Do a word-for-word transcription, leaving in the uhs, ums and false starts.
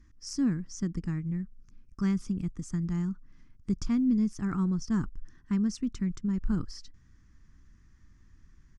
"Sir," said the gardener, glancing at the sundial, "the ten minutes are almost up. I must return to my post."